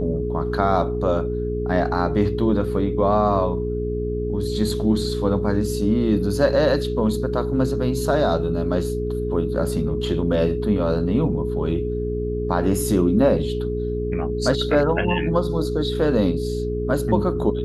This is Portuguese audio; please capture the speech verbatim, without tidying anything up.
com, com a capa, a, a abertura foi igual, os discursos foram parecidos. É, é, é, tipo um espetáculo, mas é bem ensaiado, né? Mas foi assim, não tiro mérito em hora nenhuma, foi pareceu inédito. Não, Mas tiveram algumas músicas diferentes, mas pouca coisa.